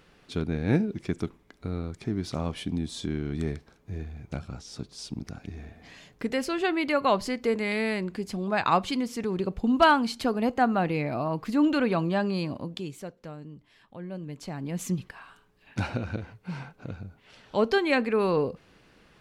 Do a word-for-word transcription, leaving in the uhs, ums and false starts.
전에 이렇게 또 어, 케이비에스 아홉 시 뉴스에 예, 나갔었습니다. 예. 그때 소셜미디어가 없을 때는 그 정말 아홉 시 뉴스를 우리가 본방 시청을 했단 말이에요. 그 정도로 영향력이 있었던 언론 매체 아니었습니까? 어떤 이야기로